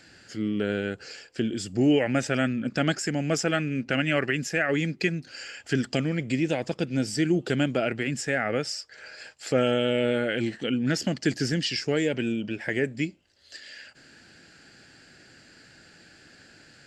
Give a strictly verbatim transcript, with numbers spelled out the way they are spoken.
في ال- في الاسبوع مثلا، انت ماكسيموم مثلا ثمانية وأربعين ساعه، ويمكن في القانون الجديد اعتقد نزلوا كمان بقى أربعين ساعه بس. فالناس ما بتلتزمش شويه بال- بالحاجات دي.